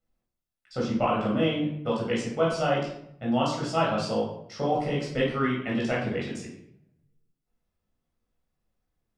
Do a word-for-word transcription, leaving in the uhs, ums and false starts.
So she bought a domain, built a basic website, and launched her side hustle, Troll Cakes Bakery and Detective Agency.